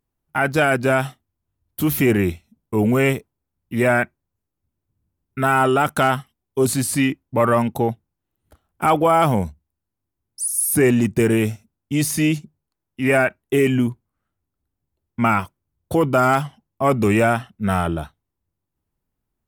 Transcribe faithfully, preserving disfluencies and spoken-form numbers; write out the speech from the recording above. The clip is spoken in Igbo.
aja aja tụfere onwe ya n'alaka osisi kpọrọ nkụ. Agwọ ahụ selitere isi ya elu ma kụdaa ọdụ ya n'ala.